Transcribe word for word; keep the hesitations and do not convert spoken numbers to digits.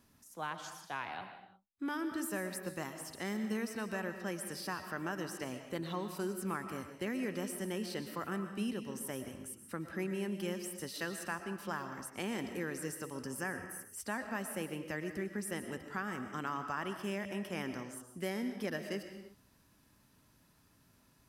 slash style. Mom deserves the best, and there's no better place to shop for Mother's Day than Whole Foods Market. They're your destination for unbeatable savings, from premium gifts to show-stopping flowers and irresistible desserts. Start by saving thirty-three percent with Prime on all body care and candles. Then get a fifty